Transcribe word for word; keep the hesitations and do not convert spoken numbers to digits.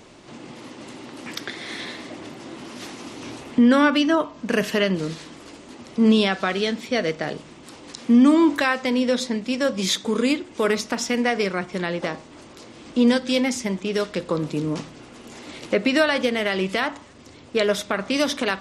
No ha habido referéndum, ni apariencia de tal. Nunca ha tenido sentido discurrir por esta senda de irracionalidad y no tiene sentido que continúe. Le pido a la Generalitat y a los partidos que la